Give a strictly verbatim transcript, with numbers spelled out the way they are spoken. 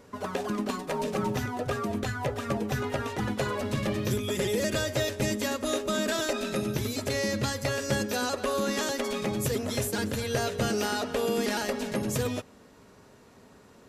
संगी साथीला बला बोया।